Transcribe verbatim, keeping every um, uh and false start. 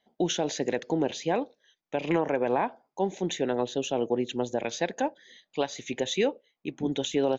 Usa el secret comercial per no revelar com funcionen els seus algoritmes de recerca, classificació i puntuació de les